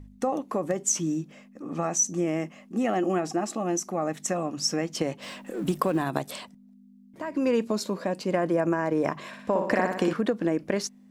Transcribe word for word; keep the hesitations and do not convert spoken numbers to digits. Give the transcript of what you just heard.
toľko vecí vlastne nielen u nás na Slovensku, ale v celom svete vykonávať. Tak, milí poslucháči Rádia Mária, po krátkej hudobnej prestávke